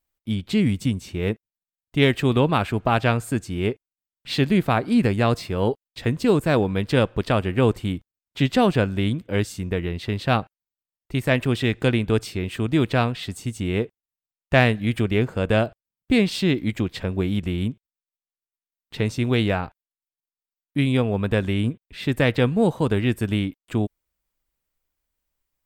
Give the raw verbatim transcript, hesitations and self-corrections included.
以至于敬虔。第二处罗马书八章四节，使律法义的要求成就在我们这不照着肉体，只照着灵而行的人身上。第三处是哥林多前书六章十七节，但与主联合的，便是与主成为一灵。诚心喂养，运用我们的灵，是在这末后的日子里，主